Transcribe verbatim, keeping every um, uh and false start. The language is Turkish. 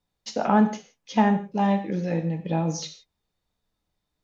İşte antik kentler üzerine birazcık.